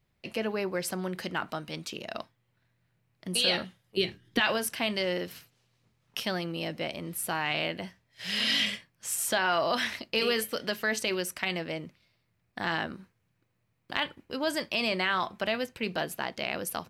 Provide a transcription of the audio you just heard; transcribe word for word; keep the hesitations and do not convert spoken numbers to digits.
getaway where someone could not bump into you. And so yeah, yeah. that was kind of killing me a bit inside. So it was, the first day was kind of in, um, I, it wasn't in and out, but I was pretty buzzed that day. I was self,